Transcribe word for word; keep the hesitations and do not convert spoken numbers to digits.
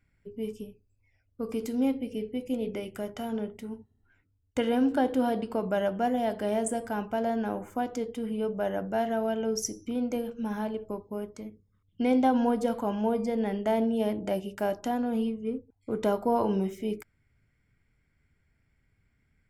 pikipiki. Ukitumia pikipiki ni dakika tano tu. Teremka tu hadi kwa barabara ya Gayaza Kampala na ufuate tu hiyo barabara, wala usipinde mahali popote. Nenda moja kwa moja na ndani ya dakika tano hivi utakuwa umefika.